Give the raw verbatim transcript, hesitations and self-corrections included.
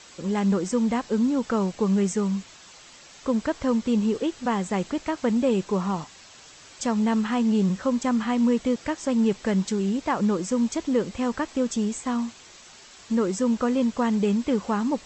là nội dung đáp ứng nhu cầu của người dùng, cung cấp thông tin hữu ích và giải quyết các vấn đề của họ. Trong năm hai nghìn không trăm hai mươi tư, các doanh nghiệp cần chú ý tạo nội dung chất lượng theo các tiêu chí sau. Nội dung có liên quan đến từ khóa mục